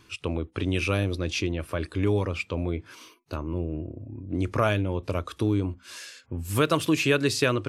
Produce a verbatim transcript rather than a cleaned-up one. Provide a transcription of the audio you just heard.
что мы принижаем значение фольклора, что мы там, ну, неправильно его трактуем. В этом случае я для себя, например,